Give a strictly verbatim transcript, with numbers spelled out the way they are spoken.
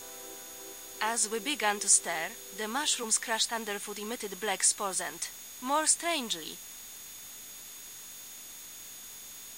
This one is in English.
As we began to stare, the mushrooms crushed underfoot emitted black spores and, more strangely,